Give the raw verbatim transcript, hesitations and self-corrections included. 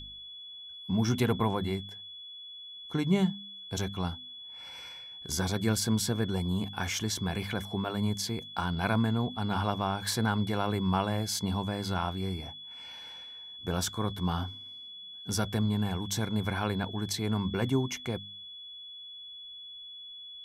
Můžu tě doprovodit? Klidně, řekla. Zařadil jsem se vedle ní a šli jsme rychle v chumelenici a na ramenou a na hlavách se nám dělaly malé sněhové závěje. Byla skoro tma. Zatemněné lucerny vrhaly na ulici jenom bledoučké